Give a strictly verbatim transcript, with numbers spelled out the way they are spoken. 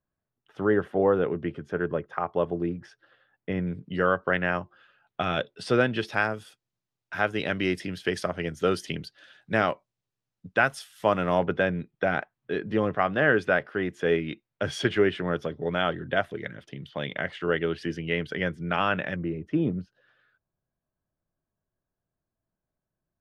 three or four that would be considered like top level leagues in Europe right now. Uh, so then just have have the N B A teams face off against those teams. Now, that's fun and all, but then that the only problem there is that creates a a situation where it's like, well, now you're definitely going to have teams playing extra regular season games against non-N B A teams.